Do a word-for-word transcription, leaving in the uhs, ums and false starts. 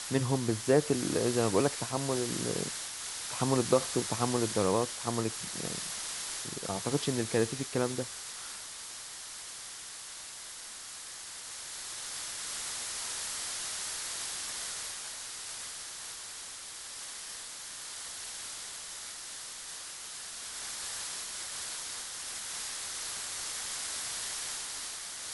منهم بالذات ال- زي ما بقولك تحمل ال- تحمل الضغط وتحمل الضربات، تحمل الك- يعني اعتقدش ان الكاراتيه في الكلام ده.